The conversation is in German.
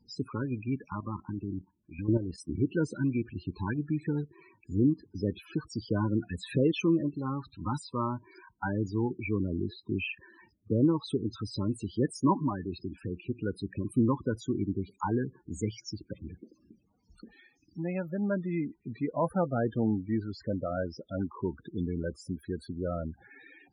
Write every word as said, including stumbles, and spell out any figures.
Diese Frage geht aber an den Journalisten. Hitlers angebliche Tagebücher sind seit vierzig Jahren als Fälschung entlarvt. Was war also journalistisch dennoch so interessant, sich jetzt nochmal durch den Fake Hitler zu kämpfen, noch dazu eben durch alle sechzig Bände? Naja, wenn man die, die Aufarbeitung dieses Skandals anguckt in den letzten vierzig Jahren,